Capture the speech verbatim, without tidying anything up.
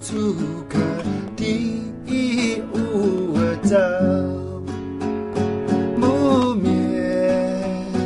Suka diucap